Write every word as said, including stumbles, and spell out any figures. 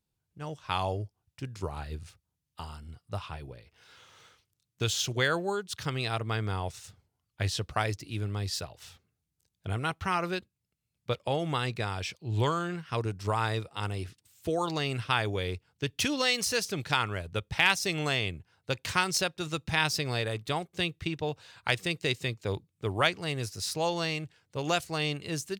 know how to drive on the highway. The swear words coming out of my mouth, I surprised even myself. And I'm not proud of it, but oh my gosh, learn how to drive on a four-lane highway. The two-lane system, Conrad, the passing lane, the concept of the passing lane. I don't think people, I think they think the, the right lane is the slow lane, the left lane is the